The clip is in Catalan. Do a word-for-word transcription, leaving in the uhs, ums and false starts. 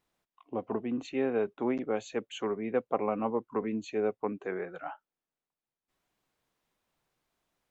La província de Tui va ser absorbida per la nova província de Pontevedra.